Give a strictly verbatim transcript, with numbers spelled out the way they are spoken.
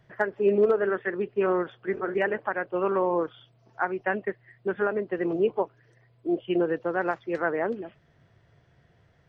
Están siendo uno de los servicios primordiales para todos los habitantes, no solamente de Muñico, sino de toda la Sierra de Ávila.